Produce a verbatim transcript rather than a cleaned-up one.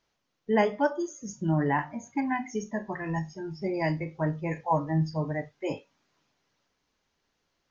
La hipótesis nula es que no exista correlación serial de cualquier orden sobre "P".